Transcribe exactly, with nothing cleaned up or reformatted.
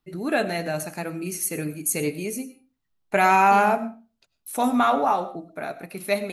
levedura, né, da Saccharomyces cerevisiae, Sim. para formar o álcool, para que fermente